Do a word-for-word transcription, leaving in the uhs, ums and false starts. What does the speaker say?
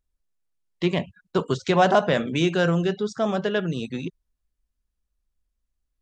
ठीक है। तो उसके बाद आप एमबीए करोगे तो उसका मतलब नहीं है, क्योंकि